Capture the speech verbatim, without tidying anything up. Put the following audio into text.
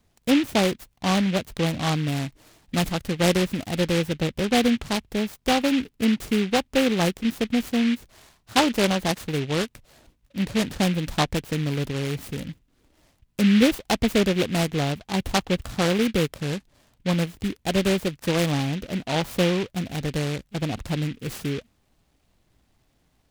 insights on what's going on there. And I talk to writers and editors about their writing practice, delving into what they like in submissions, how journals actually work, and current trends and topics in the literary scene. In this episode of Lit Mag Love, I talk with Carly Baker, one of the editors of Joyland and also an editor of an upcoming issue.